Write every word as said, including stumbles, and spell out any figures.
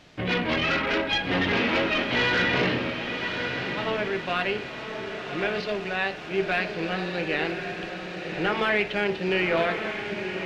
Hello, everybody. I'm ever so glad to be back in London again. And on my return to New York,